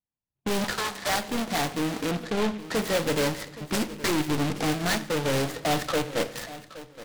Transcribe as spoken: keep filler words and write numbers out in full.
We include vacuum packing, improved preservatives, deep freezing, and microwaves as culprits.